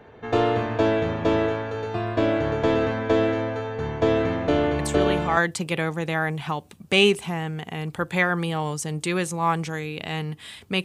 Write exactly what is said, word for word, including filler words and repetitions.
It's really hard to get over there and help bathe him and prepare meals and do his laundry and make